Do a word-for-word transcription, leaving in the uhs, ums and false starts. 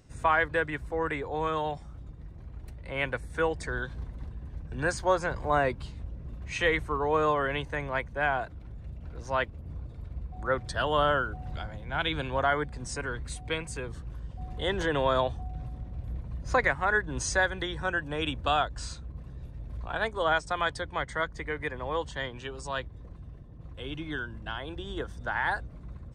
five W forty oil and a filter. And this wasn't like Schaefer oil or anything like that. It was like Rotella, or I mean, not even what I would consider expensive engine oil. It's like one hundred seventy, one hundred eighty bucks. I think the last time I took my truck to go get an oil change, it was like eighty or ninety, if that.